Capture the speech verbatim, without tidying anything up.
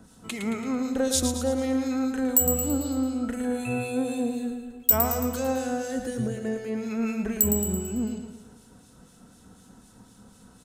கின்ற சுகமென்று ஒன்று தாங்காத மனமென்று